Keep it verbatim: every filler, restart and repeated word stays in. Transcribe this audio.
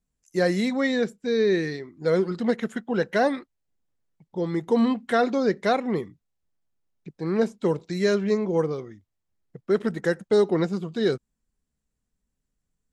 Y ahí, güey, este, la última vez que fui a Culiacán, comí como un caldo de carne, que tenía unas tortillas bien gordas, güey. ¿Me puedes platicar qué pedo con esas tortillas?